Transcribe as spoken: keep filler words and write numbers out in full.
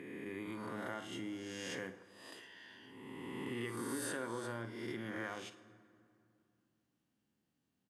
interagisce, e questa è la cosa che mi piace.